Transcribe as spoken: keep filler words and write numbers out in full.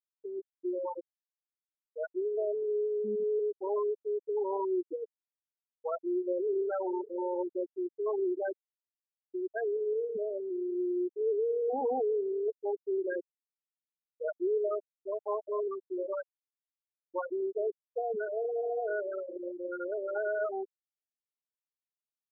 وإذا الموءودة سئلت بأي قتلت وإذا الصحف نشرت وإذا السماء